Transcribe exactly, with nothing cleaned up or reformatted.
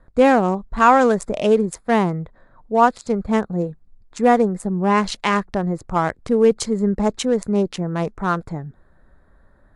Darryl, powerless to aid his friend, watched intently, dreading some rash act on his part to which his impetuous nature might prompt him.